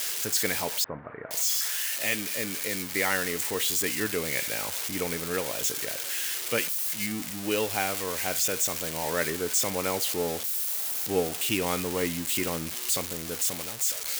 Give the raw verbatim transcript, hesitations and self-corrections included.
that's going to help somebody else. And, and, and the irony, of course, is that you're doing it now. You don't even realize it yet. But you will have or have said something already that someone else will will key on the way you keyed on something that someone else said.